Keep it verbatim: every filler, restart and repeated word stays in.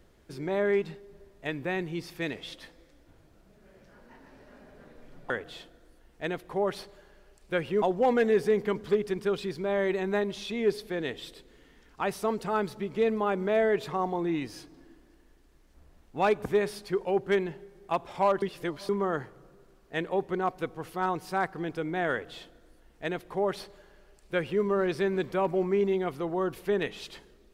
He's married, and then he's finished. Marriage. And of course, the human, a woman is incomplete until she's married, and then she is finished. I sometimes begin my marriage homilies like this to open up heart with the consumer and open up the profound sacrament of marriage. And of course, the humor is in the double meaning of the word finished.